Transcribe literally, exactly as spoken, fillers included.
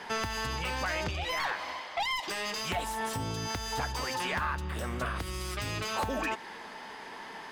niech поймия, есть такой диагноз. Хули.